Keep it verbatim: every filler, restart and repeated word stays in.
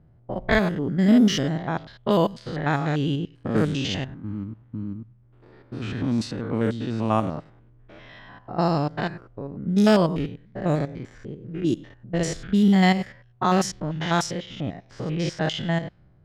Nemže odrájí všem. Živím se hodí zla. Tak mělo by teoreticky být bez zmínek, alespoň částečně soběstačné